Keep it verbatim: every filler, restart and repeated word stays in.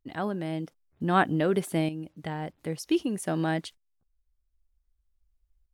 element, not noticing that they're speaking so much